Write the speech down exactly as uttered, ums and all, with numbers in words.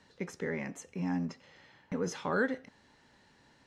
experience, and it was hard.